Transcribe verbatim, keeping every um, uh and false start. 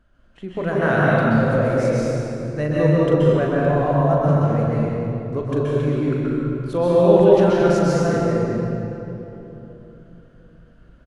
She put a hand to her face, then looked at the red bar underlining, looked at the Duke, saw Lord Justice and said,